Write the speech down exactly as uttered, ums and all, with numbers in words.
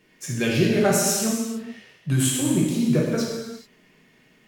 C'est de la génération de son, mais qui, d'après ce